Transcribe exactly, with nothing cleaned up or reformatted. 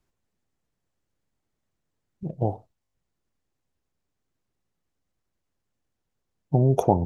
哦，疯狂